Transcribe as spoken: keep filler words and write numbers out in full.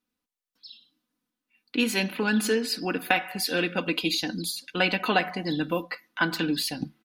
These influences would affect his early publications, later collected in the book "Andalusian".